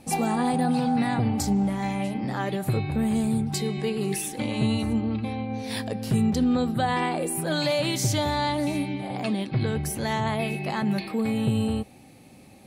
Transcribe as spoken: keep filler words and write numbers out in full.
Wide on the mountain tonight, not a footprint to be seen. A kingdom of isolation, and it looks like I'm the queen.